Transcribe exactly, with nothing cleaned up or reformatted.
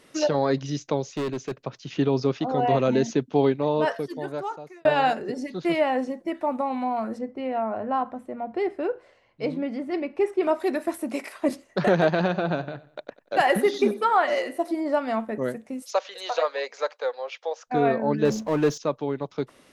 question existentielle et cette partie philosophique, on doit la Ouais. laisser pour une Bah, autre figure-toi que conversation. euh, j'étais euh, j'étais pendant mon j'étais euh, là à passer mon P F E et je Mhm. me disais mais qu'est-ce qui m'a pris de faire cette école? Ça- Cette question, euh, ça finit jamais en fait. Ouais, Cette question ça finit disparaît. jamais, exactement. Je pense Ah que ouais, on laisse, je- on laisse ça pour une autre